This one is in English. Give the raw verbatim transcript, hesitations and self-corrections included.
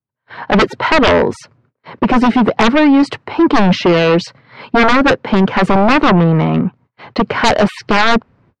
of its petals, because if you've ever used pinking shears, you know that pink has another meaning, to cut a scalloped